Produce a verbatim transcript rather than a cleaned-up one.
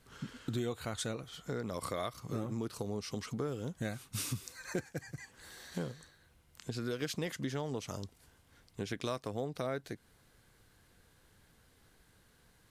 Dat doe je ook graag zelf? Uh, nou, graag. Ja. Het moet gewoon soms gebeuren. Hè? Ja. ja. Dus er is niks bijzonders aan. Dus ik laat de hond uit. Ik